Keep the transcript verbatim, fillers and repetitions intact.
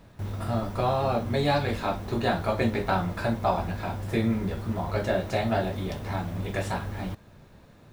ก็ไม่ยากเลยครับทุกอย่างก็เป็นไปตามขั้นตอนนะครับซึ่งเดี๋ยวคุณหมอก็จะแจ้งรายละเอียดทางเอกสารให้